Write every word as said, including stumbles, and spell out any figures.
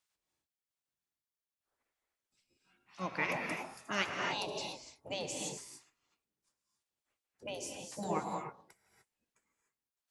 Okay, I eat this, this more.